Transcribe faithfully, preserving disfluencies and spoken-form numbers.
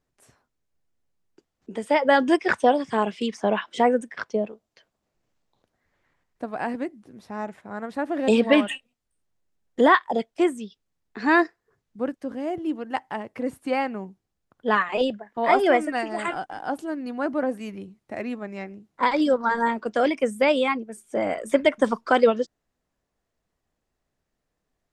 ده سا... ده اديك اختيارات هتعرفيه بصراحة، مش عايزة اديك اختيارات. طب اهبد، مش عارفه، انا مش عارفه غير اهبدي. نيمار. لا ركزي. ها. برتغالي بر... لا كريستيانو. لعيبة، هو ايوه يا ستي في اصلا حاجة. اصلا نيمار برازيلي تقريبا يعني. ايوه، ما انا كنت اقولك ازاي يعني، بس سيبتك تفكري برضه.